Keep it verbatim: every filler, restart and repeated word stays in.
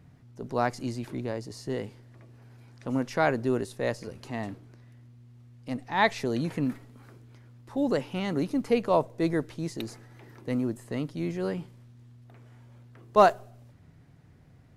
the black's easy for you guys to see. So I'm going to try to do it as fast as I can. And actually, you can pull the handle. You can take off bigger pieces than you would think usually. But